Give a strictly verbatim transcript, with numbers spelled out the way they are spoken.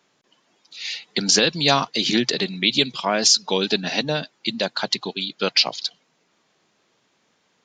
Im selben Jahr erhielt er den Medienpreis Goldene Henne in der Kategorie Wirtschaft.